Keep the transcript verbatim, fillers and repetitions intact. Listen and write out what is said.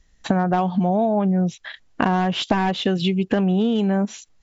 relacionada a hormônios, as taxas de vitaminas.